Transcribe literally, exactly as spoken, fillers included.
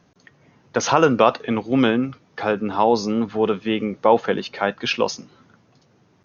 Das Hallenbad in Rummeln-Kaldenhausen wurde wegen Baufälligkeit geschlossen.